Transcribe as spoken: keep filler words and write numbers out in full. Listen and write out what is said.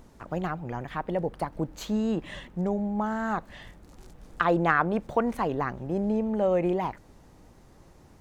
ว่ายน้ำของเรานะคะเป็นระบบจากกุชชี่นุ่มมากไอน้ำนี่พ่นใส่หลังนี่นิ่มเลยรีแลกซ์